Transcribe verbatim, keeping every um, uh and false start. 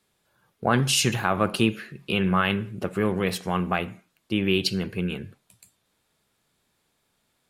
One should however keep in mind the real risk run by deviating opinion.